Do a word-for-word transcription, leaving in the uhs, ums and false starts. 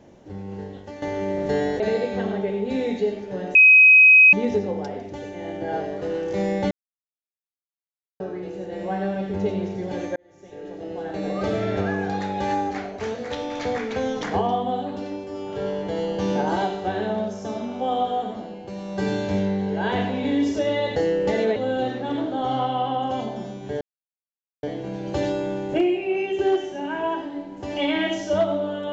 They become like a huge influence in musical life, and uh, for a reason, and Wynonna continues to be one of the greatest singers on the planet. Mama, I found someone like you said, anyway, would come along. He's a sign and so